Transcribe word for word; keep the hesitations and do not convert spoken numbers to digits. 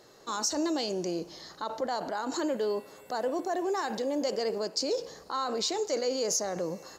ఆసన్నమైంది. అప్పుడు ఆ బ్రాహ్మణుడు పరుగు పరుగున అర్జునుని దగ్గరికి వచ్చి ఆ విషయం తెలియజేశాడు.